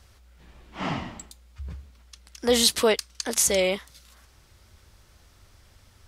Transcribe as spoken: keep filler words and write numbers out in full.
let's just put, let's say,